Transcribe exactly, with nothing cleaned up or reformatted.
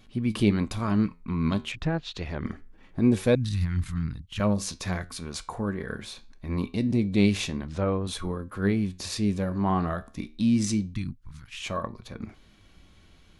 He became in time much attached to him, and defended him from the jealous attacks of his courtiers, and the indignation of those who were grieved to see their monarch the easy dupe of a charlatan.